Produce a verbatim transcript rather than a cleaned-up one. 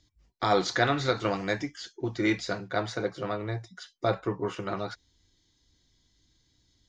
Els cànons electromagnètics utilitzen camps electromagnètics per proporcionar una acceleració.